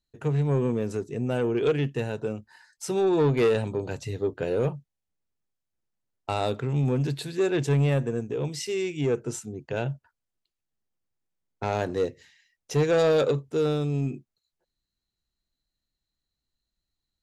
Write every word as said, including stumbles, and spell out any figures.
커피 먹으면서 옛날 우리 어릴 때 하던 스무고개 한번 같이 해볼까요? 아, 그럼 먼저 주제를 정해야 되는데 음식이 어떻습니까? 아, 네. 제가 어떤